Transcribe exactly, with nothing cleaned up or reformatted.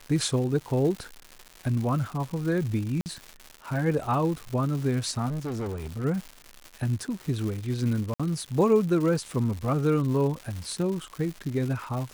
They sold a colt and one half of their bees, hired out one of their sons as a laborer, and took his wages in advance, borrowed the rest from a brother-in-law, and so scraped together half